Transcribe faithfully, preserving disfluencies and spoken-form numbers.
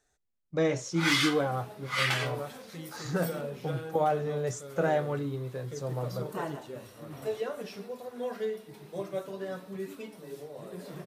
Beh sì, due attimi, un po' all'estremo limite, insomma. Très bien, mais je suis content de manger. Bon, je m'attendais à un poulet frites, mais bon...